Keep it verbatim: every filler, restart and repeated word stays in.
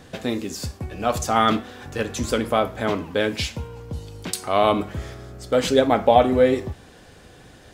I think is enough time to hit a two seventy-five pound bench, um, especially at my body weight.